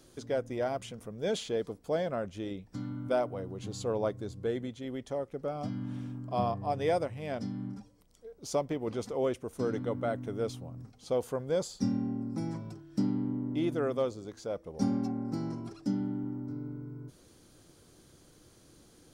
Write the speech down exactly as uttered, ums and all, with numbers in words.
He's got the option from this shape of playing our G that way, which is sort of like this baby G we talked about. Uh, on the other hand, some people just always prefer to go back to this one. So from this, either of those is acceptable.